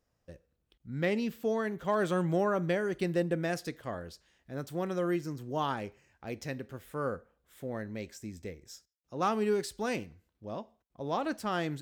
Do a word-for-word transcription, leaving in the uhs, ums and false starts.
Many foreign cars are more American than domestic cars, and that's one of the reasons why I tend to prefer foreign makes these days. Allow me to explain. Well, a lot of times